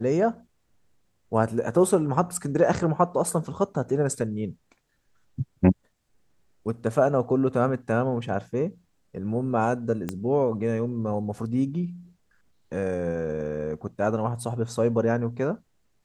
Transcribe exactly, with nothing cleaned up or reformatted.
ليا. وهتوصل لمحطة اسكندرية، آخر محطة أصلا في الخط، هتلاقينا مستنيين. واتفقنا وكله تمام التمام ومش عارف ايه. المهم عدى الأسبوع وجينا يوم ما هو المفروض يجي. آه كنت قاعد أنا واحد صاحبي في سايبر يعني وكده.